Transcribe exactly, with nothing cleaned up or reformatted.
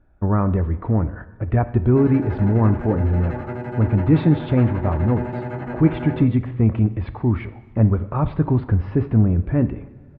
around every corner. Adaptability is more important than ever. When conditions change without notice, quick strategic thinking is crucial. And with obstacles consistently impending,